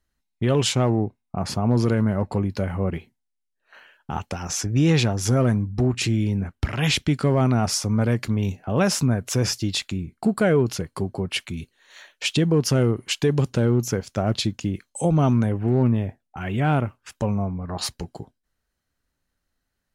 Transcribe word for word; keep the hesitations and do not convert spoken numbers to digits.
Jelšavu a samozrejme okolité hory. A tá svieža zeleň bučín, prešpikovaná smrekmi, lesné cestičky, kukajúce kukočky, štebotajúce vtáčiky, omamné vône a jar v plnom rozpuku.